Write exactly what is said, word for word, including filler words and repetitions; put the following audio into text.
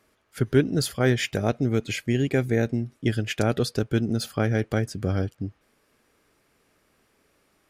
Für bündnisfreie Staaten wird es schwieriger werden, ihren Status der Bündnisfreiheit beizubehalten.